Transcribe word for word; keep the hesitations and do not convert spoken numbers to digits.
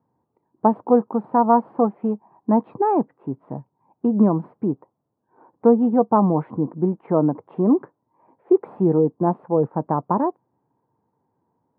Поскольку сова Софи ночная птица и днем спит, то ее помощник Бельчонок Чинг фиксирует на свой фотоаппарат